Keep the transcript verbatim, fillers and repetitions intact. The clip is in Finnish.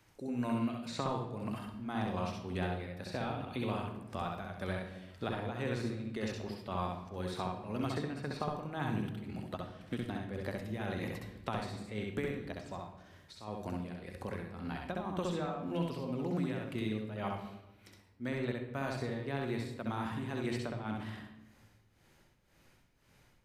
kunnon Saukon mäenlaskun jälkeen. Se aina ilahduttaa, että ajattelee lähellä Helsingin keskustaa voi saapua. Olen mä sen Saukon nähnytkin, mutta nyt näin pelkät jäljet, tai siis ei pelkät, vaan Saukon jäljet korjataan näin. Tämä on tosiaan Luonto-Suomen lumijälki-ilta ja meille pääsee jäljestämään, jäljestämään